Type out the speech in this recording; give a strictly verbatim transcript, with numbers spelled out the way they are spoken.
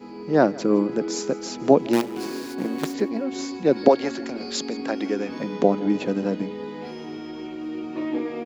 yeah, so that's that's board games, and just, you know, yeah, board games to kind of spend time together and, and bond with each other, I think.